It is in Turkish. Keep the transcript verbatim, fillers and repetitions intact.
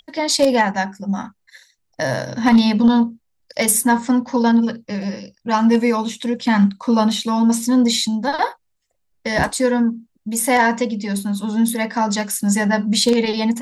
şey geldi aklıma. Ee, Hani bunun esnafın kullanıl e, randevuyu oluştururken kullanışlı olmasının dışında e, atıyorum bir seyahate gidiyorsunuz, uzun süre kalacaksınız ya da bir şehre yeni